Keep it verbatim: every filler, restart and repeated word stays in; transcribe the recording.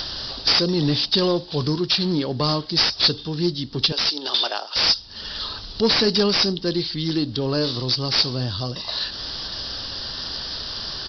se mi nechtělo po doručení obálky s předpovědí počasí na mráz. Poseděl jsem tedy chvíli dole v rozhlasové hale.